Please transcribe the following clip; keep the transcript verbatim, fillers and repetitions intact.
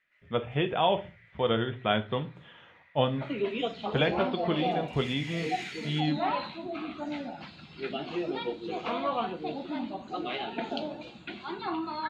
Das hält auf vor der Höchstleistung. Und vielleicht hast du Kolleginnen und Kollegen, die